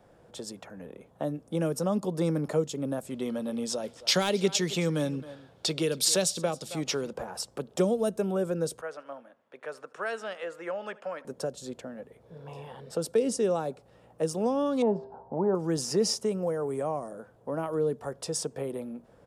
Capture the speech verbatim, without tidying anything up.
which is eternity. And, you know, it's an uncle demon coaching a nephew demon, and he's like, try to get your human to get obsessed about the future or the past, but don't let them live in this present moment, because the present is the only point that touches eternity. Man. So it's basically like, as long as we're resisting where we are, we're not really participating